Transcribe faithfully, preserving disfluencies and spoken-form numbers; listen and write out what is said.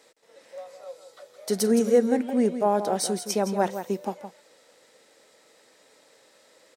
Dydw i ddim yn gwybod os wyt ti am werthu popeth.